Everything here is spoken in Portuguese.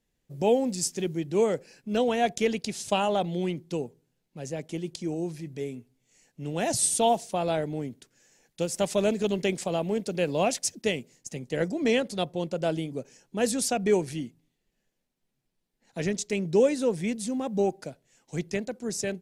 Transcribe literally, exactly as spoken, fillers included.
Bom distribuidor não é aquele que fala muito, mas é aquele que ouve bem. Não é só falar muito. Então você está falando que eu não tenho que falar muito? Né? Lógico que você tem. Você tem que ter argumento na ponta da língua. Mas e o saber ouvir? A gente tem dois ouvidos e uma boca. oitenta por cento